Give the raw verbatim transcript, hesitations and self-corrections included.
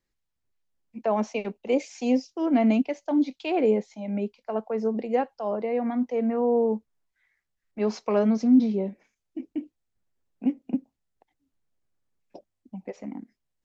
Então, assim, eu preciso, não é nem questão de querer, assim, é meio que aquela coisa obrigatória eu manter meu, meus planos em dia. Não pensei mesmo.